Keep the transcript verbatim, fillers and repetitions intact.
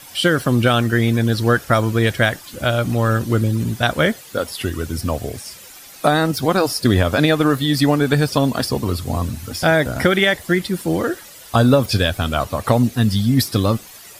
sure, from John Green and his work, probably attract uh, more women that way. That's true with his novels. And what else do we have? Any other reviews you wanted to hit on? I saw there was one. Uh, Kodiak three two four? I love today I found out dot com, and you used to love